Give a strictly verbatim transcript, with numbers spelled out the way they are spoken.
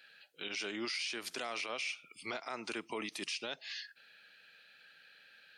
że już się wdrażasz w meandry polityczne.